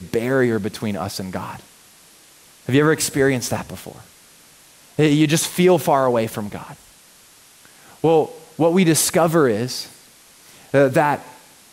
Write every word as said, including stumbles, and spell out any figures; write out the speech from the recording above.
barrier between us and God. Have you ever experienced that before? You just feel far away from God. Well, what we discover is uh, that